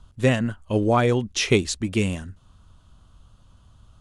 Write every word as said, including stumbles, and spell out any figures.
Then a wild chase began.